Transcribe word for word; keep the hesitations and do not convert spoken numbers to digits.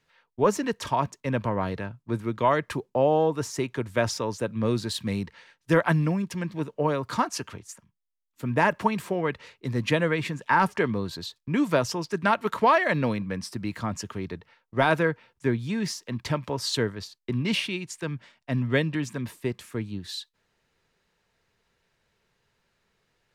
Wasn't it taught in a Baraita with regard to all the sacred vessels that Moses made? Their anointment with oil consecrates them. From that point forward, in the generations after Moses, new vessels did not require anointments to be consecrated. Rather, their use in temple service initiates them and renders them fit for use.